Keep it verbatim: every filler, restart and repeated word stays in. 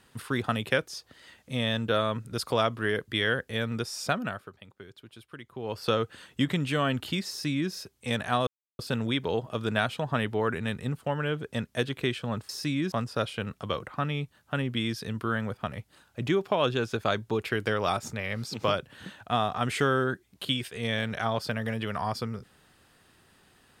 free honey kits and um, this collab beer and this seminar for Pink Boots, which is pretty cool. So you can join Keith Sees and Allison Weeble of the National Honey Board in an informative and educational and Sees fun session about honey, honeybees, and brewing with honey. I do apologize if I butchered their last names, but uh, I'm sure Keith and Allison are going to do an awesome